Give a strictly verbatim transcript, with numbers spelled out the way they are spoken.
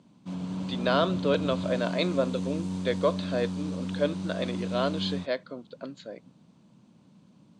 Die Namen deuten auf eine Einwanderung der Gottheiten und könnten eine iranische Herkunft anzeigen.